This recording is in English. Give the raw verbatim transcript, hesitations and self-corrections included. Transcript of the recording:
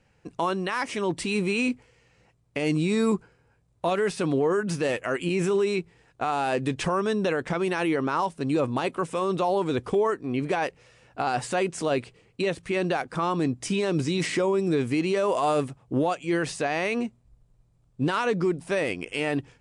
on national T V and you utter some words that are easily uh, determined that are coming out of your mouth, and you have microphones all over the court, and you've got uh, sites like E S P N dot com and T M Z showing the video of what you're saying, not a good thing. And